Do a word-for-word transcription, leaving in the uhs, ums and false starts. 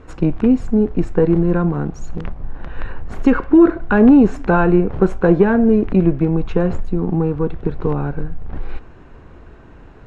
песни и старинные романсы. С тех пор они и стали постоянной и любимой частью моего репертуара.